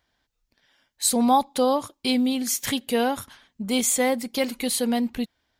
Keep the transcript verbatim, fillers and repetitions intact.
Son mentor, Emil Stricker, décède quelques semaines plus tard.